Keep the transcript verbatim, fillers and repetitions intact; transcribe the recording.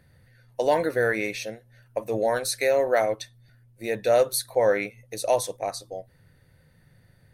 A longer variation of the Warnscale route via Dubbs Quarry is also possible.